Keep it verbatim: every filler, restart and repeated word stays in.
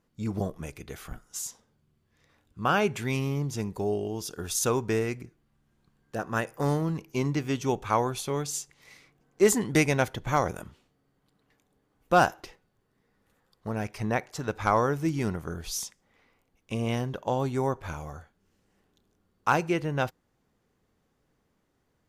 you won't make a difference. My dreams and goals are so big that my own individual power source isn't big enough to power them. But when I connect to the power of the universe and all your power, I get enough